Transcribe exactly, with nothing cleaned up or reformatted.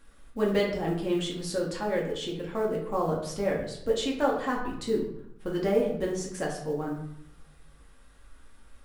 When bedtime came, she was so tired that she could hardly crawl upstairs, but she felt happy too, for the day had been a successful one.